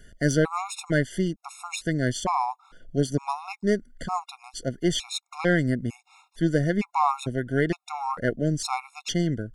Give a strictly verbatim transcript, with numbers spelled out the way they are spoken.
As I rose to my feet, the first thing I saw was the malignant countenance of Ishis glaring at me through the heavy bars of a grated door at one side of the chamber.